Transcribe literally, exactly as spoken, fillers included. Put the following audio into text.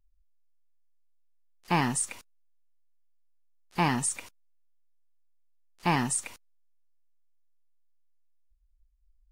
Ask. Ask. Ask.